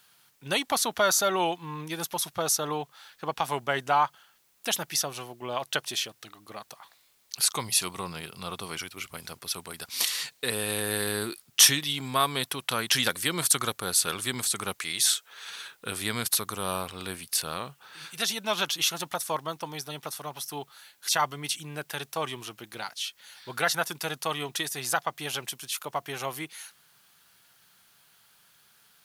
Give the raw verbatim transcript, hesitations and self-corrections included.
No i poseł P S L-u, jeden z posłów P S L-u, chyba Paweł Bejda, też napisał, że w ogóle odczepcie się od tego Grota. Z Komisji Obrony Narodowej, jeżeli dobrze pamiętam, poseł Bejda. Eee, czyli mamy tutaj, czyli tak, wiemy w co gra P S L, wiemy w co gra PiS, wiemy w co gra Lewica. I też jedna rzecz, jeśli chodzi o Platformę, to moim zdaniem Platforma po prostu chciałaby mieć inne terytorium, żeby grać. Bo grać na tym terytorium, czy jesteś za papieżem, czy przeciwko papieżowi,